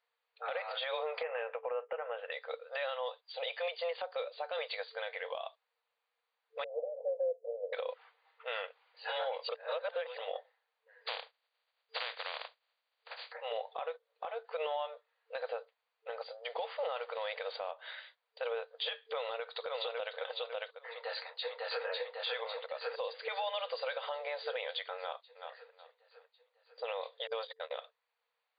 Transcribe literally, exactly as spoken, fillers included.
歩いてじゅうごふん圏内のところだったらマジで行く。で、あの、その行く道に坂、坂道が少なければ、まあ、移動線だと思うんだけど、うん。もう、分かったりしても、もう歩、歩くのは、なんかさ、なんかさ、ごふん歩くのはいいけどさ、例えばじゅっぷん歩くとかでもちょっと歩く、ちょっと歩く。確かに、じゅうごふんとか。そう、スケボー乗るとそれが半減するんよ、時間が。その、移動時間が。